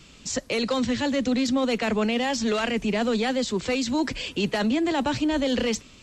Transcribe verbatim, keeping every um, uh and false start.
El concejal de turismo de Carboneras lo ha retirado ya de su Facebook y también de la página del restaurante.